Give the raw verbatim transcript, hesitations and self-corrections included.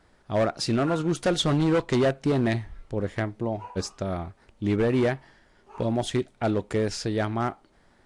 Ahora, si no nos gusta el sonido que ya tiene, por ejemplo, esta librería, podemos ir a lo que se llama